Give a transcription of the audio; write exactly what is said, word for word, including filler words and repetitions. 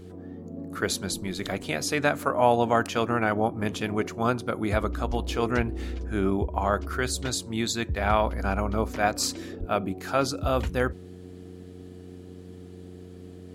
Christmas music. I can't say that for all of our children. I won't mention which ones, but we have a couple children who are Christmas music'd out, and I don't know if that's uh, because of their